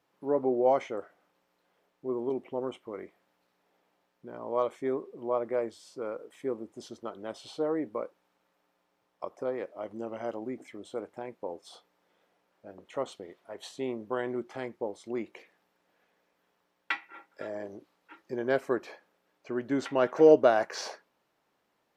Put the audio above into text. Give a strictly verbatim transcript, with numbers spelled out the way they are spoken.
rubber washer with a little plumber's putty. Now, a lot of feel a lot of guys uh, feel that this is not necessary, but I'll tell you, I've never had a leak through a set of tank bolts, and trust me, I've seen brand new tank bolts leak. And in an effort to reduce my callbacks,